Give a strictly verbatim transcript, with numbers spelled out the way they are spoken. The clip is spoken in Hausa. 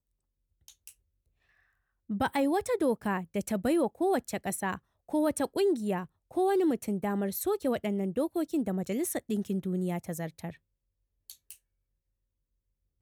Ba a yi wata doka da ta baiwa kowace ƙasa ko wata ƙungiya ko wani mutum damar soke waɗannan dokokin da Majalisar Ɗinkin Duniya ta zartar.